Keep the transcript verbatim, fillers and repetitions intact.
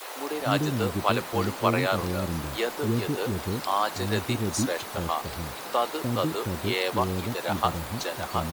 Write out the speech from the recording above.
നമ്മുടെ രാജ്യത്ത് പലപ്പോഴും പറയാറുണ്ട് യത് യത് ആചരതി ശ്രേഷ്ഠഃ തത് തത് ഏവ ഇതരഃ ജനഃ.